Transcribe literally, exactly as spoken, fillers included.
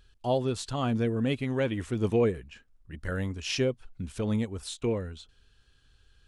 All this time they were making ready for the voyage, repairing the ship and filling it with stores.